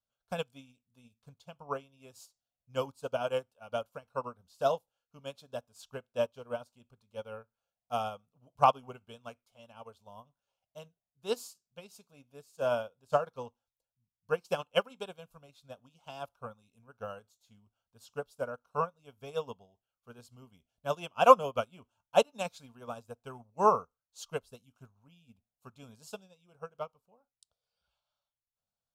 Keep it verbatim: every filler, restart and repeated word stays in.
kind of the, the contemporaneous notes about it, about Frank Herbert himself, who mentioned that the script that Jodorowsky had put together um, probably would have been like ten hours long. And this, basically, this uh, this article breaks down every bit of information that we have currently in regards to the scripts that are currently available for this movie. Now, Liam, I don't know about you. I didn't actually realize that there were scripts that you could read for Dune. Is this something that you had heard about before?